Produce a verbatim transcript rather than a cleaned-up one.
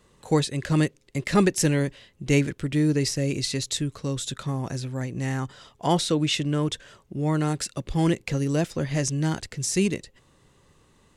Of course, incumbent incumbent Senator David Perdue, they say, is just too close to call as of right now. Also, we should note Warnock's opponent, Kelly Loeffler, has not conceded.